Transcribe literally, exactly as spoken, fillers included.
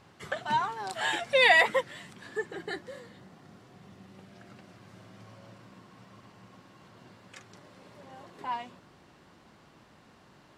I don't know. Here. Hi.